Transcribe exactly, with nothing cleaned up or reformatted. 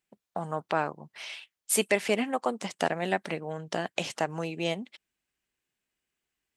o no pago. Si prefieres no contestarme la pregunta, está muy bien.